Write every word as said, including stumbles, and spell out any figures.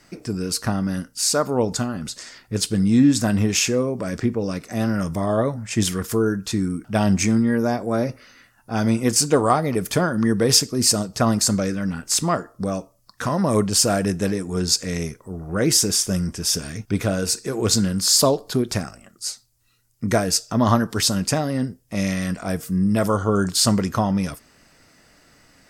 to this comment several times. It's been used on his show by people like Ana Navarro. She's referred to Don Junior that way. I mean, it's a derogative term. You're basically telling somebody they're not smart. Well, Cuomo decided that it was a racist thing to say because it was an insult to Italians. Guys, I'm one hundred percent Italian, and I've never heard somebody call me a